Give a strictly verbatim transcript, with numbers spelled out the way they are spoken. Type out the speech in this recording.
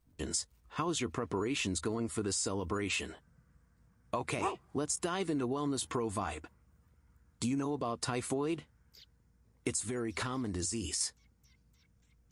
How's your preparations going for this celebration? Okay, let's dive into Wellness Pro Vibe. Do you know about typhoid? It's a very common disease.